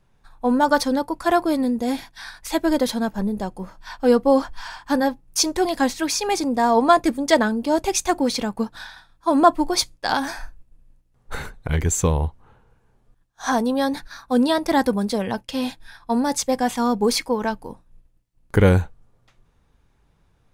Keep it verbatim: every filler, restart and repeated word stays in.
엄마가 전화 꼭 하라고 했는데 새벽에도 전화 받는다고. 어, 여보, 아, 나 진통이 갈수록 심해진다. 엄마한테 문자 남겨. 택시 타고 오시라고. 아, 엄마 보고 싶다. 알겠어. 아니면 언니한테라도 먼저 연락해. 엄마 집에 가서 모시고 오라고. 그래.